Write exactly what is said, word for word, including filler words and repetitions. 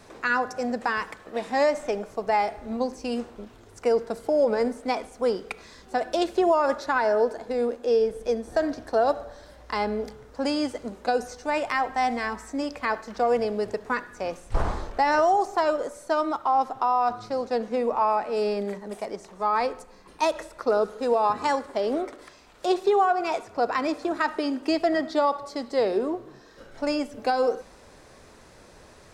out in the back rehearsing for their multi-skilled performance next week. So if you are a child who is in Sunday Club, um, please go straight out there now, sneak out to join in with the practice. There are also some of our children who are in, let me get this right, X Club, who are helping. If you are in X Club and if you have been given a job to do, please go